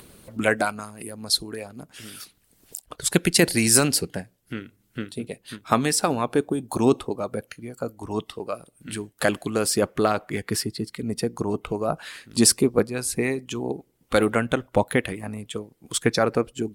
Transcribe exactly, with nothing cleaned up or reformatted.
Blood आना या मसूड़े आना, तो उसके पीछे रीजंस होते हैं, ठीक है। हमेशा वहाँ पे कोई ग्रोथ होगा, बैक्टीरिया का ग्रोथ होगा, जो कैलकुलस या प्लाक या किसी चीज़ के नीचे ग्रोथ होगा, जिसकी वजह से जो पेरियोडोंटल पॉकेट है, यानी जो उसके चारों तरफ जो